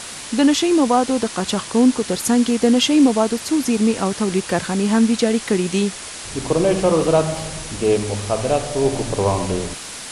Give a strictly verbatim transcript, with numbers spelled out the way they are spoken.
د نشي موادو د قاچاق کوونکو ترڅنګ د نشي موادو څو زیرمې او تولید کارخانې هم ویجاړې کړي دي. د کورنیو چارو وزارت د مخدره توکو پر وړاندې